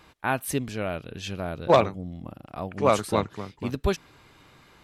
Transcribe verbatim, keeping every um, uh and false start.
há de sempre gerar, gerar claro. alguma, algum claro, discussão. Claro, claro, claro. E depois